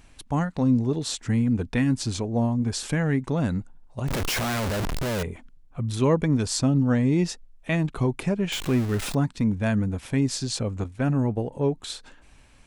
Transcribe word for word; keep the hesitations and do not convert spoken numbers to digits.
sparkling little stream that dances along this fairy glen like a child at play, absorbing the sun rays and coquettishly reflecting them in the faces of the venerable oaks